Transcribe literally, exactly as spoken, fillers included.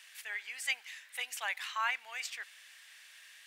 They're using things like high moisture